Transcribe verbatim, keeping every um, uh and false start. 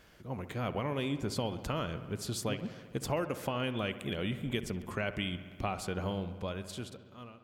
oh my God, why don't I eat this all the time? It's just like, it's hard to find, like, you know, you can get some crappy pasta at home, but it's just on a